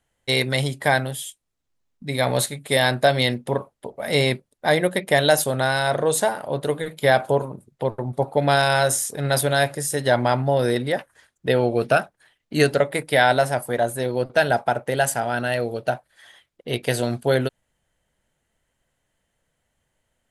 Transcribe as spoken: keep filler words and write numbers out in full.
eh, mexicanos, digamos que quedan también por, por- eh, hay uno que queda en la zona rosa, otro que queda por, por un poco más en una zona que se llama Modelia de Bogotá y otro que queda a las afueras de Bogotá, en la parte de la sabana de Bogotá, eh, que son pueblos.